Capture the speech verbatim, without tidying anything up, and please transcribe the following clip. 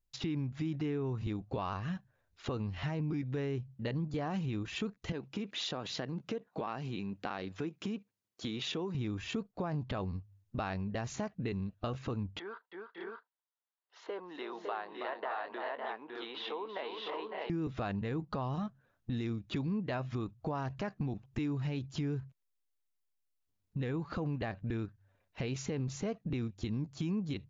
Stream video hiệu quả. Phần hai mươi B. Đánh giá hiệu suất theo kíp. So sánh kết quả hiện tại với kíp. Chỉ số hiệu suất quan trọng bạn đã xác định ở phần trước. Xem liệu bạn đã đạt được những chỉ số này hay chưa, và nếu có, liệu chúng đã vượt qua các mục tiêu hay chưa. Nếu không đạt được, hãy xem xét điều chỉnh chiến dịch